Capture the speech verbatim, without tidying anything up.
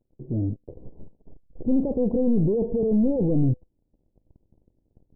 Симпатія України до перемовин